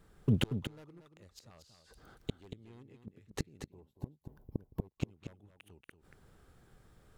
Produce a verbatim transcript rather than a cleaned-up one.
دُلَگنُک احساس ییٚلہِ میٲنۍ أکۍ بہتریٖن دوستن مےٚ پٔتۍ کِنۍ وَگُن ژوٚٹ